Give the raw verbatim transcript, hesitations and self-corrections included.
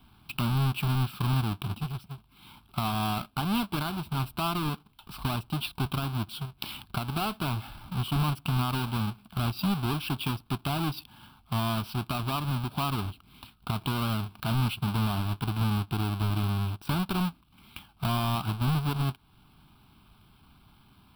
что они ничего не сформируют интересно. Они опирались на старую схоластическую традицию. Когда-то мусульманские народы России большую часть питались Святозарной Бухарой, которая, конечно, была в определенный период времени центром, одним из